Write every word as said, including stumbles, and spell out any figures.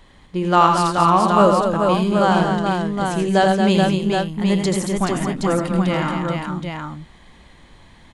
He lost all hope of being loved as he loved me, and the disappointment broke him down.